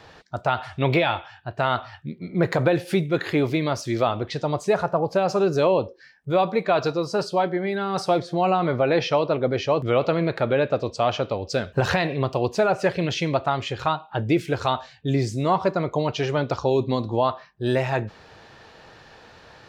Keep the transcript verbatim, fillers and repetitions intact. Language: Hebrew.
אתה נוגע, אתה מקבל פידבק חיובי מהסביבה, וכשאתה מצליח אתה רוצה לעשות את זה עוד. ובאפליקציה אתה עושה סווייפ ימינה, סווייפ שמאלה, מבלה שעות על גבי שעות, ולא תמיד מקבל את התוצאה שאתה רוצה. לכן, אם אתה רוצה להצליח עם נשים בטעם שלך, עדיף לך לזנוח את המקומות שיש בהם תחרות מאוד גבוהה, להג...